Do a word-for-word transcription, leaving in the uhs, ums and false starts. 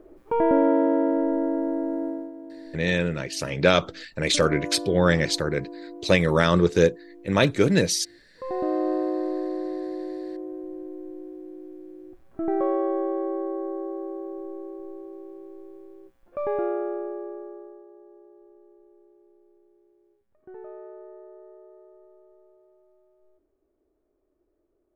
in and I signed up and I started exploring. I started playing around with it. And my goodness,